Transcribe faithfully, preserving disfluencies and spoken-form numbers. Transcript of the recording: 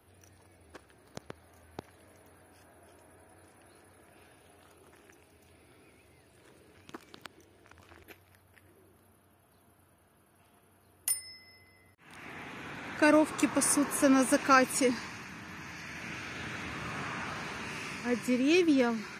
Коровки пасутся на закате, а деревья